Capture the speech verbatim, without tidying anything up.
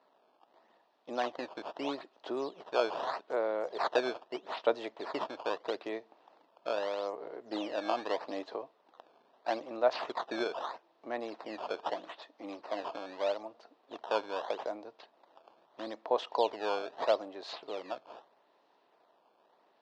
In nineteen fifty-two, it was uh, a strategic decision for Turkey uh, being a member of NATO, and in the last sixty years, many things have changed in international environment. The Cold War has ended. Many post-Cold War challenges were met.